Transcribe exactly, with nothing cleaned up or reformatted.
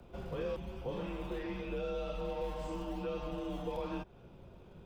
ومن يطع الله ورسوله فقد